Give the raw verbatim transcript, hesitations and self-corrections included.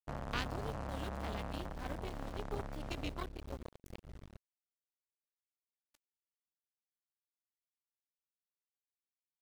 আধুনিক পোলো খেলাটি ভারতের মণিপুর থেকে বিবর্তিত হয়েছে।